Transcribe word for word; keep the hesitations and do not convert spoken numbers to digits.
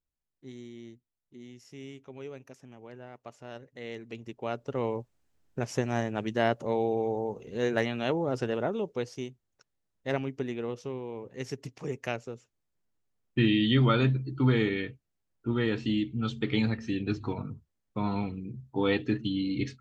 Y, y sí, como iba en casa de mi abuela a pasar el veinticuatro la cena de Navidad o el Año Nuevo a celebrarlo, pues sí, era muy peligroso ese tipo de casas. Sí, yo igual eh, tuve, tuve así unos pequeños accidentes con, con cohetes y